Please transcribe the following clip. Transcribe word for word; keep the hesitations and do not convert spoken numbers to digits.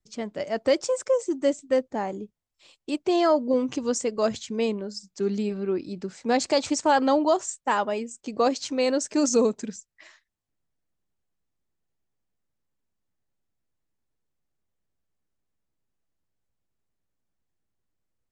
Tinha até, até tinha esquecido desse detalhe. E tem algum que você goste menos do livro e do filme? Acho que é difícil falar não gostar, mas que goste menos que os outros.